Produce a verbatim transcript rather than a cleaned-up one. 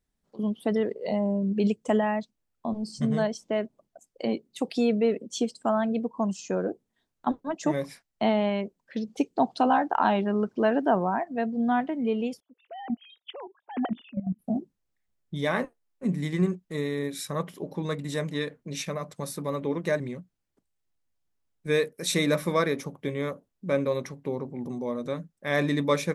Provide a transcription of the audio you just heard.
Uzun süredir e, birlikteler. Onun Hı hı. dışında işte e, çok iyi bir çift falan gibi konuşuyoruz. Ama çok Evet. e, kritik noktalarda ayrılıkları da var ve bunlarda Lily'yi suçlayan çok sen ne düşünüyorsun? Yani Lili'nin e, sanat okuluna gideceğim diye nişan atması bana doğru gelmiyor. Ve şey lafı var ya çok dönüyor. Ben de onu çok doğru buldum bu arada. Eğer Lili başarılı